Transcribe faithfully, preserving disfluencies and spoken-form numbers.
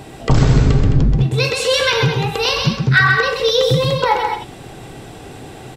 पिछले छह महीने से आपने फीस नहीं भरी।